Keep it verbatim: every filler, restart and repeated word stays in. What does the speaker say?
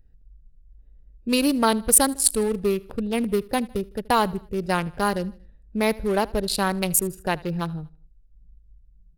ਮੇਰੇ ਮਨਪਸੰਦ ਸਟੋਰ ਦੇ ਖੁੱਲ੍ਹਣ ਦੇ ਘੰਟੇ ਘਟਾ ਦਿੱਤੇ ਜਾਣ ਕਾਰਨ ਮੈਂ ਥੋੜ੍ਹਾ ਪਰੇਸ਼ਾਨ ਮਹਿਸੂਸ ਕਰ ਰਿਹਾ ਹਾਂ।